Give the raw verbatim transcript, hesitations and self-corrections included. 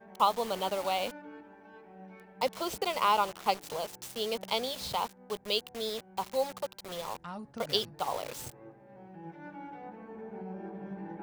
problem another way. I posted an ad on Craigslist seeing if any chef would make me a home-cooked meal for eight dollars.